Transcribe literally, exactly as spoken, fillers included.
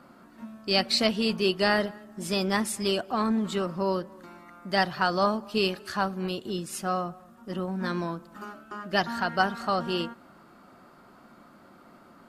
یک شه دیگر ز نسل آن جهود در هلاک قوم عیسی رو نمود. گر خبر خواهی